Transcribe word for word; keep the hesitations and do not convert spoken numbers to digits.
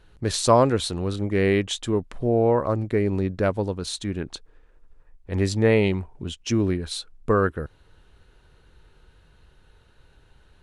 Miss Saunderson was engaged to a poor, ungainly devil of a student, and his name was Julius Burger.